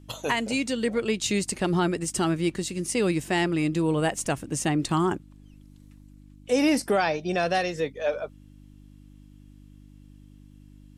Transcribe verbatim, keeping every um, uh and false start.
And do you deliberately choose to come home at this time of year because you can see all your family and do all of that stuff at the same time? It is great. You know, that is a... a